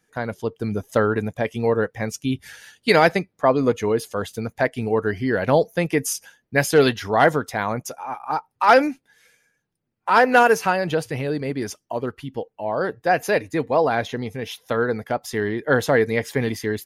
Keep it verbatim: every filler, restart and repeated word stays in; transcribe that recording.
kind of flipped him to third in the pecking order at Penske. You know, I think probably LaJoie is first in the pecking order here. I don't think it's necessarily driver talent. I, I, I'm I'm not as high on Justin Haley maybe as other people are. That said, he did well last year. I mean, he finished third in the Cup Series, or sorry, in the Xfinity Series,